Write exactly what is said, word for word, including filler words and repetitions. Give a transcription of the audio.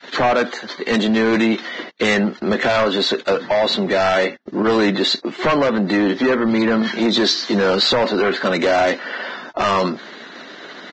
product, the ingenuity, and Mikhail is just an awesome guy, really just fun-loving dude. If you ever meet him, he's just, you know, salt-of-the-earth kind of guy. Um,